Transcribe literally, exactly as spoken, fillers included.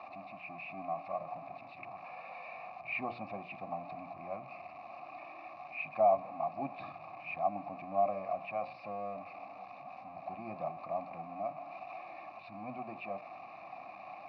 și, și, și în țară sunt fericiți-vă. Și eu sunt fericit că m-am întâlnit cu el și că am avut și am în continuare această bucurie de a lucra împreună. Sunt mândru de ceea